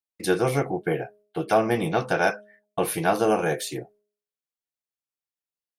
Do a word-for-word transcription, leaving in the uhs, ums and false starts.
El catalitzador es recupera, totalment inalterat, al final de la reacció.